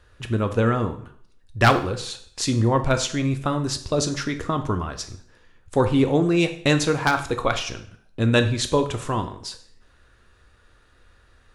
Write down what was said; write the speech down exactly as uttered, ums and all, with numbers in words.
of their own. Doubtless, Signor Pastrini found this pleasantry compromising, for he only answered half the question, and then he spoke to Franz.